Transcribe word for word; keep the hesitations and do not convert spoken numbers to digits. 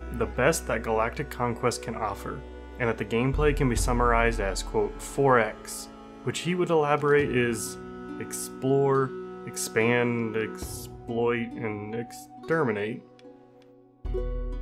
the best that Galactic Conquest can offer, and that the gameplay can be summarized as, quote, four X, which he would elaborate is explore, expand, exploit, and exterminate.